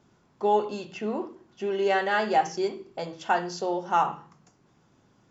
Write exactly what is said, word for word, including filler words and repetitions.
Goh Ee Choo Juliana Yasin and Chan Soh Ha